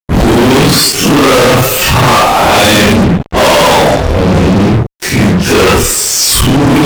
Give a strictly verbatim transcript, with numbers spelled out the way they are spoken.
Unsere Vereinbarung gibt es zu